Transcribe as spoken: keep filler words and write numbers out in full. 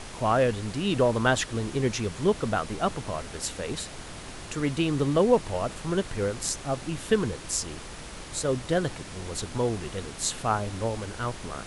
Required indeed all the masculine energy of look about the upper part of his face to redeem the lower part from an appearance of effeminacy, so delicately was it molded in its fine Norman outline.